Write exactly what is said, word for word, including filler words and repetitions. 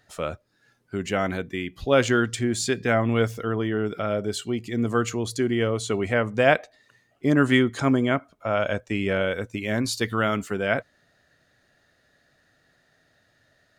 who John had the pleasure to sit down with earlier uh, this week in the virtual studio. So we have that interview coming up uh, at the uh, at the end. Stick around for that.